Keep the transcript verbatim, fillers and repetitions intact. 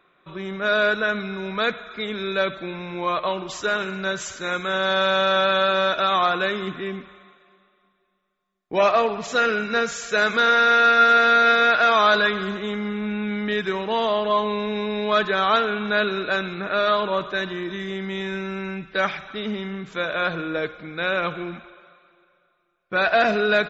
بما لم نمكن لكم وأرسلنا السماء عليهم وأرسلنا السماء عليهم مدرارا وجعلنا الأنهار تجري من تحتهم فأهلكناهم فأهلك